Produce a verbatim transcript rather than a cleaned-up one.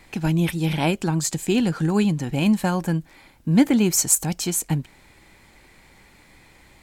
wanneer je rijdt langs de vele glooiende wijnvelden, middeleeuwse stadjes en